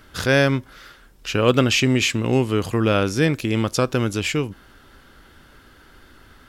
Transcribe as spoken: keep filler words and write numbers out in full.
לכם, כשעוד אנשים ישמעו ויוכלו להאזין, כי אם מצאתם את זה שוב,